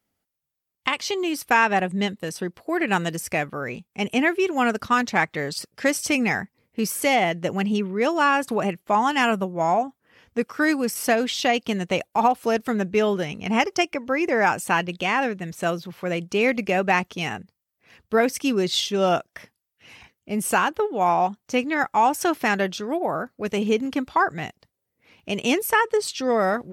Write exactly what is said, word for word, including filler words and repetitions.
Action News five out of Memphis reported on the discovery and interviewed one of the contractors, Chris Tigner, who said that when he realized what had fallen out of the wall, the crew was so shaken that they all fled from the building and had to take a breather outside to gather themselves before they dared to go back in. Broski was shook. Inside the wall, Tigner also found a drawer with a hidden compartment. And inside this drawer